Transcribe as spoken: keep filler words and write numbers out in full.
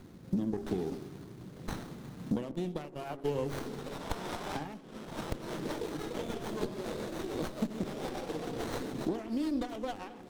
Number two. What I mean by that is, huh? What I mean by that